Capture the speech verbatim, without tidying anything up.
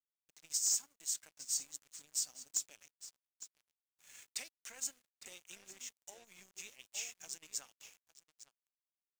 at least some discrepancies between sound and spelling. Take present-day English O U G H as an example.